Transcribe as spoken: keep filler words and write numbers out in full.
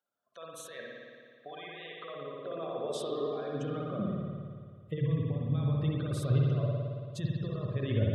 ତନ୍ସେନ୍ ପୁରୀରେ ଏକ ନୂତନ ଅବସରର ଆୟୋଜନ କଲେ ଏବଂ ପଦ୍ମାବତୀଙ୍କ ସହିତ ଚିତ୍ତୋର ଫେରିଗଲେ।